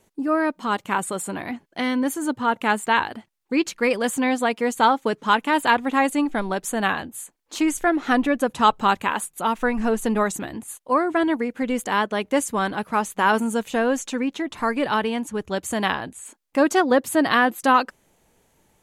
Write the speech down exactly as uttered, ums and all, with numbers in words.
You're a podcast listener, and this is a podcast ad. Reach great listeners like yourself with podcast advertising from Libsyn Ads. Choose from hundreds of top podcasts offering host endorsements, or run a reproduced ad like this one across thousands of shows to reach your target audience with Libsyn Ads. Go to libsyn ads dot com.